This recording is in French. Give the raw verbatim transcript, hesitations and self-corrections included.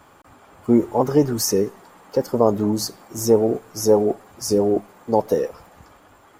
Rue André Doucet, quatre-vingt-douze, zéro zéro zéro Nanterre